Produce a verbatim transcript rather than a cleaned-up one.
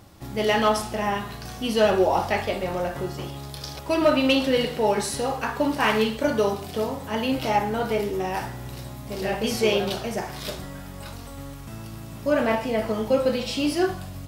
della nostra isola vuota, chiamiamola così. Col movimento del polso accompagni il prodotto all'interno del, del disegno, esatto. Ora Martina, con un colpo deciso